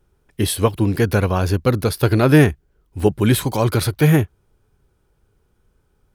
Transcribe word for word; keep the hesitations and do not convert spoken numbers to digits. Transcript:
اس وقت ان کے دروازے پر دستک نہ دیں۔ وہ پولیس کو کال کر سکتے ہیں۔